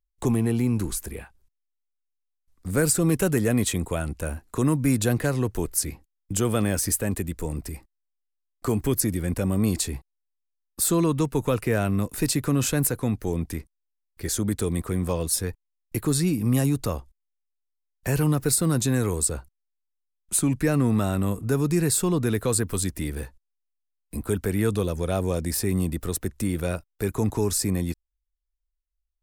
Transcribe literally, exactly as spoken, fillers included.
come nell'industria. Verso metà degli anni cinquanta conobbi Giancarlo Pozzi, giovane assistente di ponti. Con Pozzi diventammo amici. Solo dopo qualche anno feci conoscenza con Ponti, che subito mi coinvolse e così mi aiutò. Era una persona generosa. Sul piano umano devo dire solo delle cose positive. In quel periodo lavoravo a disegni di prospettiva per concorsi negli